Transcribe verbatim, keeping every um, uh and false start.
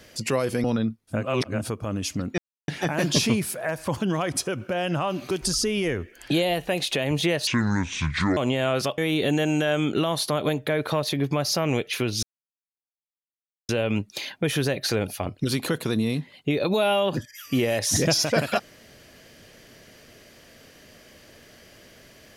driving morning. Uh, for punishment. And Chief F one writer Ben Hunt, good to see you. Yeah, thanks, James. Yes. Similar to John. Yeah, I was like, and then um, last night went go-karting with my son, which was um, which was excellent fun. Was he quicker than you? He, well, yes. yes.